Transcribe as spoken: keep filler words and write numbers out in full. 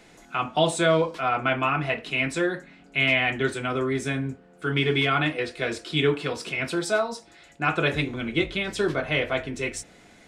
Um, also, uh, my mom had cancer, and there's another reason for me to be on it is because keto kills cancer cells. Not that I think I'm gonna get cancer, but hey, if I can take